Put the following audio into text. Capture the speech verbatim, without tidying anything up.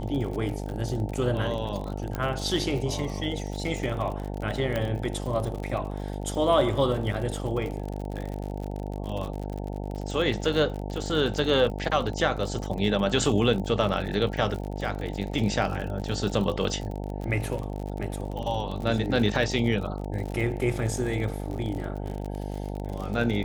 一定有位置的，但是你坐在哪里、哦、就是他事先已经先选先选好哪些人被抽到这个票，抽到以后呢，你还在抽位置。对，哦，所以这个就是这个票的价格是统一的嘛？就是无论你坐到哪里，这个票的价格已经定下来了，就是这么多钱。没错，没错。哦，那你那你太幸运了，给给粉丝的一个福利这样。哇，那你